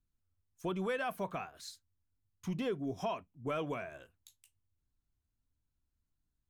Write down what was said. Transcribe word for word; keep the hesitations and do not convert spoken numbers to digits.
For the weather forecast, today go hot well well.